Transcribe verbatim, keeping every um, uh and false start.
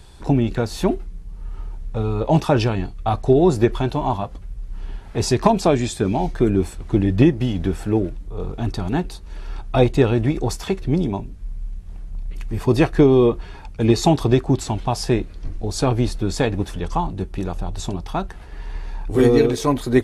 communication euh, entre Algériens à cause des printemps arabes. Et c'est comme ça justement que le, que le débit de flot euh, Internet a été réduit au strict minimum. Il faut dire que les centres d'écoute sont passés au service de Saïd Bouteflika depuis l'affaire de Sonatrach. Vous voulez euh, dire les centres d'écoute